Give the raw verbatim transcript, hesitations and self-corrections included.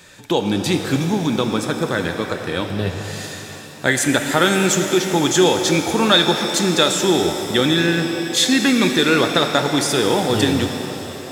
또 없는지 그 부분도 한번 살펴봐야 될 것 같아요. 네. 알겠습니다. 다른 소식도 짚어보죠. 지금 코로나십구 확진자 수 연일 칠백 명대를 왔다 갔다 하고 있어요. 어제는 네.